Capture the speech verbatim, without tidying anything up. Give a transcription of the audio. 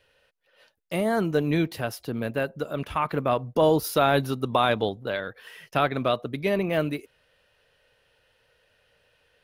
and the New Testament. That I'm talking about both sides of the Bible there, talking about the beginning and the